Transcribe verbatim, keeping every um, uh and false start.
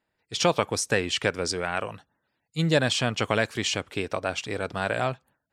És csatlakozz te is kedvező áron. Ingyenesen csak a legfrissebb két adást éred már el,